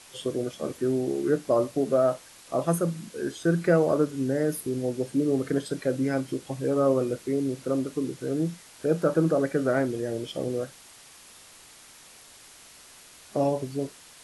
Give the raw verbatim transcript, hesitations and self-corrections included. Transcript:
ومش عارف ايه، ويطلع لفوق بقى على حسب الشركة وعدد الناس والموظفين ومكان الشركة دي، هل في القاهرة ولا فين والكلام ده كله، فاهمني؟ فهي بتعتمد على كذا عامل يعني، مش عامل واحد. اه بالظبط.